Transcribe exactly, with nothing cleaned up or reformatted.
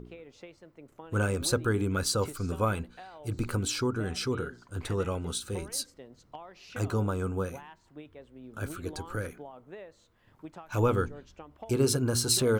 When I am separating myself from the vine, it becomes shorter and shorter until it almost fades. I go my own way. I forget to pray. However, it isn't necessarily